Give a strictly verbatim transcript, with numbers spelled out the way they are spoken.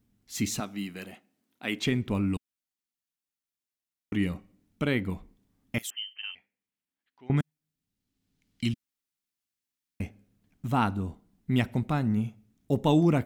Si sa vivere. Hai cento all'ora. Prego. È su. Come? Il. Vado. Mi accompagni? Ho paura che